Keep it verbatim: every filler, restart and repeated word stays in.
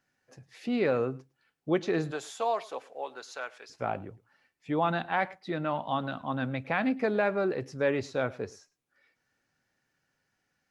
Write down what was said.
field, which is the source of all the surface value. If you want to act, you know, on a, on a mechanical level, it's very surface.